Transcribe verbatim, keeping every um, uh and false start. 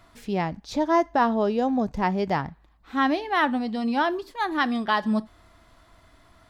فیان چقدر بهائی‌ها متحدن. همه مردم دنیا هم میتونن همینقدر مت...